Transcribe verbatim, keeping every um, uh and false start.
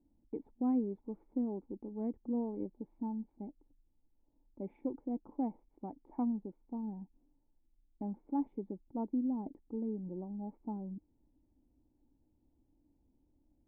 Its waves were filled with the red glory of the sunset. They shook their crests like tongues of fire, and flashes of bloody light gleamed along their foam.